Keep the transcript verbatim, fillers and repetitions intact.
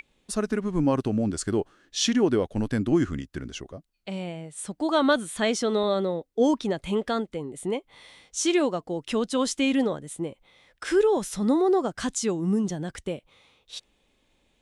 されている部分もあると思うんですけど、資料ではこの点どういうふうに言ってるんでしょうか？えー、そこがまず最初のあの大きな転換点ですね。資料がこう強調しているのはですね、苦労そのものが価値を生むんじゃなくて、